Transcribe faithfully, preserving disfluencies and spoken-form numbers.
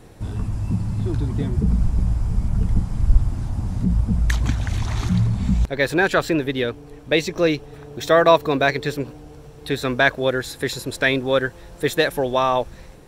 Show to the camera. Okay, so now that y'all seen the video, basically we started off going back into some to some backwaters, fishing some stained water, fished that for a while,